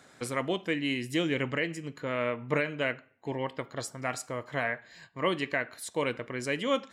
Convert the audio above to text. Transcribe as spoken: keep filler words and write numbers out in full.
разработали, сделали ребрендинг бренда курортов Краснодарского края. Вроде как скоро это произойдет.